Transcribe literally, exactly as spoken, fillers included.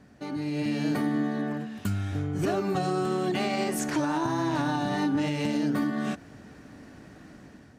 The moon is climbing.